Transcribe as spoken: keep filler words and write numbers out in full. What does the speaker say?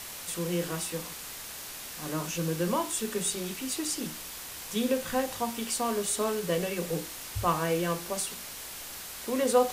Sourire rassurant. Alors je me demande ce que signifie ceci, dit le prêtre en fixant le sol d'un œil rond, pareil à un poisson. Tous les autres